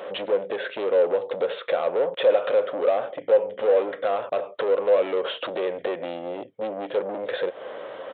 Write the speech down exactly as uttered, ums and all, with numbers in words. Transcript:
giganteschi robot da scavo. C'è la creatura tipo avvolta attorno allo studente di, di Witherbloom che se